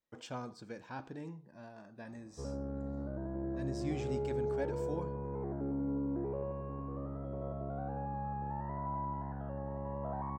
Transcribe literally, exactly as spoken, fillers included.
chance of it happening uh, than is than is usually given credit for.